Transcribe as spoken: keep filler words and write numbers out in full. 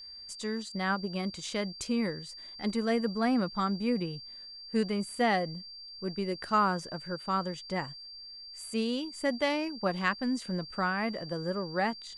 Sisters now began to shed tears and to lay the blame upon Beauty, who they said would be the cause of her father's death. "See," said they, "what happens from the pride of the little wretch.